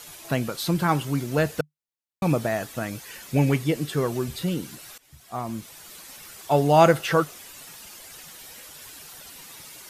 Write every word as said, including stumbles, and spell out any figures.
thing, but sometimes we let them become a bad thing when we get into a routine. Um, a lot of church